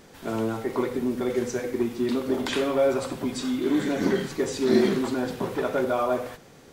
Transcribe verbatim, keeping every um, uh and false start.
nějaké kolektivní inteligence, kdy ti jednotliví členové zastupující různé politické síly, různé sporty a tak dále